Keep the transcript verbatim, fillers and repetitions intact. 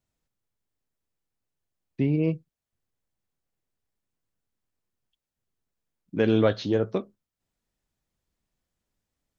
Sí, del bachillerato.